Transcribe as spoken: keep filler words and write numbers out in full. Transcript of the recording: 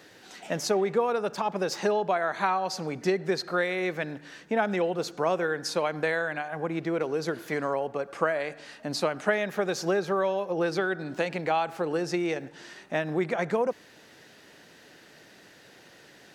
And so we go to the top of this hill by our house, and we dig this grave, and, you know, I'm the oldest brother, and so I'm there, and I, what do you do at a lizard funeral but pray? And so I'm praying for this lizard and thanking God for Lizzie, and, and we I go to...